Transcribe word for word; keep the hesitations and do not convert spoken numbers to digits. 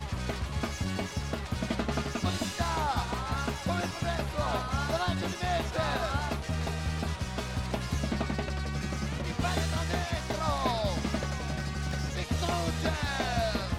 Distrugge!